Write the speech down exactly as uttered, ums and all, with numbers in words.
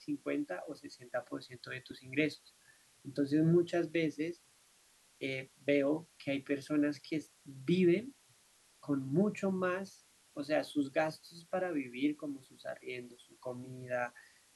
cincuenta o sesenta por ciento de tus ingresos. Entonces muchas veces eh, veo que hay personas que viven con mucho más, o sea, sus gastos para vivir, como sus arriendos, su comida,